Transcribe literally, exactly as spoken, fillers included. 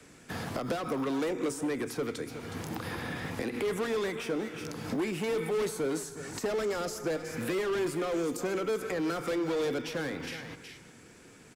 about the relentless negativity. In every election, we hear voices telling us that there is no alternative and nothing will ever change.